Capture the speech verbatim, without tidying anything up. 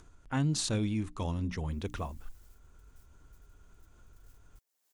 And so you've gone and joined a club.